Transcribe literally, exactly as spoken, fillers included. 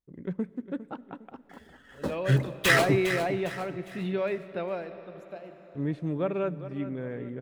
اللي هو انتوا بتاع اي اي حركه سي جي اي انت انت مستعد. مش مجرد ي-